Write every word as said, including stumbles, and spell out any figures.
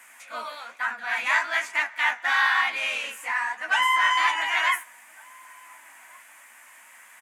Там два яблочка катались, а другой сахар раз.